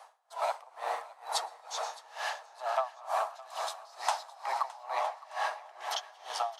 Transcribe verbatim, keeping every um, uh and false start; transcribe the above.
Jsme pro mě hlavně soupeře. Zahrál jsem, já tam těsně si s Kubrikom volili v druhé třetině září.